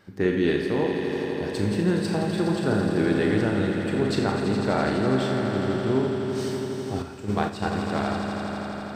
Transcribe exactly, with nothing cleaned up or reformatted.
대비해서 야, 정신은 사람 최고치라는데 왜 내 계좌는 최고치가 아닐까 이러시는 분들도 아, 좀 많지 않을까.